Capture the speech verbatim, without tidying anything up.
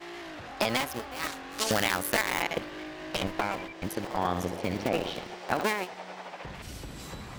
And that's without going outside and falling into the arms of temptation. Okay?